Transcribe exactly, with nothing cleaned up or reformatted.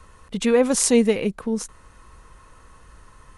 Did you ever see the equals?